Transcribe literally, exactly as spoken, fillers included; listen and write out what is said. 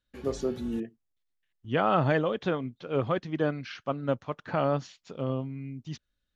Klasse, die. Ja, hi Leute und äh, heute wieder ein spannender Podcast. Ähm, dies